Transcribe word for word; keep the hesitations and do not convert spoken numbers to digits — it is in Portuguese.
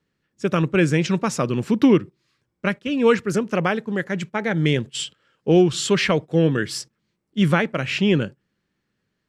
Você está no presente, no passado ou no futuro. Para quem hoje, por exemplo, trabalha com o mercado de pagamentos ou social commerce e vai para a China,